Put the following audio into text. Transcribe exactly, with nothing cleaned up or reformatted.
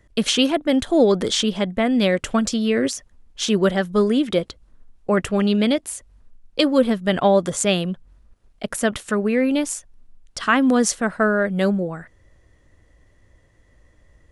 If she had been told that she had been there twenty years, she would have believed it. Or twenty minutes, it would have been all the same. Except for weariness, time was for her no more.